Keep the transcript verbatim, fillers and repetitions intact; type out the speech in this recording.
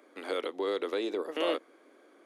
Heard a word of either of mm. those.